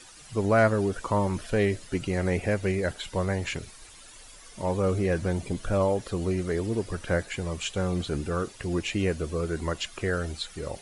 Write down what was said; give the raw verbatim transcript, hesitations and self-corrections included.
The latter, with calm faith, began a heavy explanation. Although he had been compelled to leave a little protection of stones and dirt to which he had devoted much care and skill.